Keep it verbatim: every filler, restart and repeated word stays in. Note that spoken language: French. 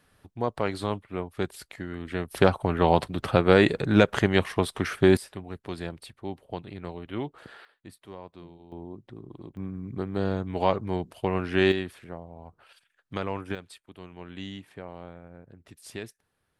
Moi, par exemple, en fait, ce que j'aime faire quand je rentre de travail, la première chose que je fais, c'est de me reposer un petit peu, prendre une heure ou deux, histoire de, de me, me, me ra- me prolonger, genre m'allonger un petit peu dans mon lit, faire euh, une petite sieste.